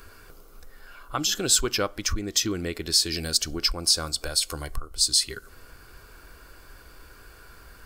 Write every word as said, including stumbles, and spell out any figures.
I'm just going to switch up between the two and make a decision as to which one sounds best for my purposes here.